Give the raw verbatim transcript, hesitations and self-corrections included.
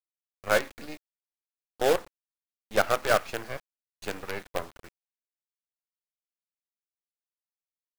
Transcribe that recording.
Right click और यहाँ पे ऑप्शन है जनरेट बाउंड्री।